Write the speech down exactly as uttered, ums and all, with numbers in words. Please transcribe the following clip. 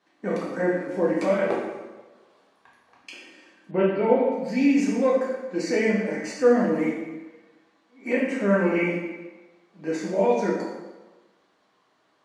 you know, compared to the forty-five. But though these look the same externally, internally, this Walther